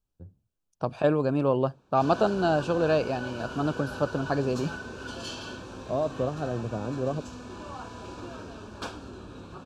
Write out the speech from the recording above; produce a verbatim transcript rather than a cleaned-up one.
طب حلو جميل والله. ده عامة شغل رايق يعني، اتمنى اكون استفدت من حاجة زي دي. اه بصراحه لما كان عندي رهب